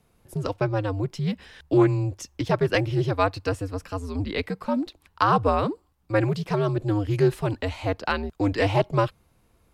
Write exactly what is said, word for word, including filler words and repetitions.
auch bei meiner Mutti. Und ich habe jetzt eigentlich nicht erwartet, dass jetzt was Krasses um die Ecke kommt. Aber meine Mutti kam dann mit einem Riegel von Ahead an. Und Ahead macht